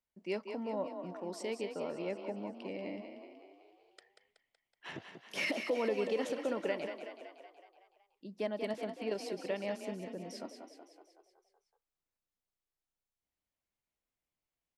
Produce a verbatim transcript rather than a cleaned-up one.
Sentidos como en Rusia, que todavía como que... como lo que quiere hacer con Ucrania. Y ya no tiene sentido si Ucrania se independizó.